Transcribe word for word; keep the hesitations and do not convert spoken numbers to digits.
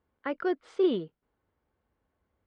I could see.